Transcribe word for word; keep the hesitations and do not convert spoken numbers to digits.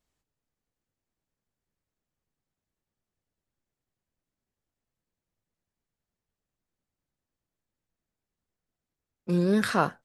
อืมค่ะ